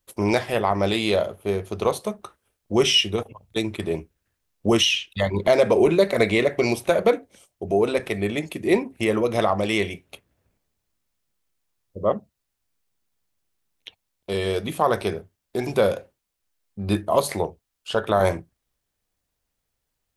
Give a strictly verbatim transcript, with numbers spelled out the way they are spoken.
من الناحيه العمليه في في دراستك، وش ده لينكد ان. وش يعني انا بقول لك، انا جاي لك من المستقبل وبقول لك ان لينكد ان هي الواجهه العمليه ليك. تمام. آه، ضيف على كده، انت د- اصلا بشكل عام